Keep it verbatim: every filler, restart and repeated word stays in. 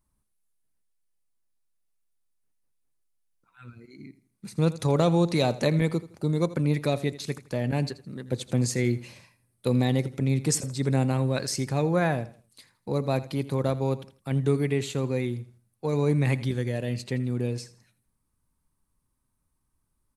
हाँ भाई, उसमें थोड़ा बहुत ही आता है मेरे को, क्योंकि मेरे को पनीर काफ़ी अच्छा लगता है ना ज- बचपन से ही। तो मैंने एक पनीर की सब्जी बनाना हुआ सीखा हुआ है। और बाकी थोड़ा बहुत अंडों की डिश हो गई, और वही मैगी वगैरह इंस्टेंट नूडल्स।